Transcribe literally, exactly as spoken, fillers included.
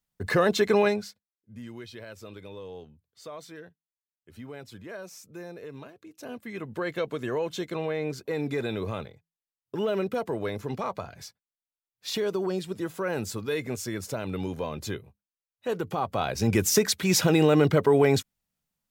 The current chicken wings? Do you wish you had something a little saucier? If you answered yes, then it might be time for you to break up with your old chicken wings and get a new honey. Lemon pepper wing from Popeyes. Share the wings with your friends so they can see it's time to move on too. Head to Popeyes and get six-piece honey lemon pepper wings